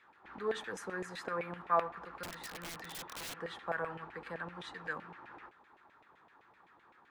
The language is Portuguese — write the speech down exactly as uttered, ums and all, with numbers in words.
Duas pessoas estão em um palco tocando instrumentos de cordas para uma pequena multidão.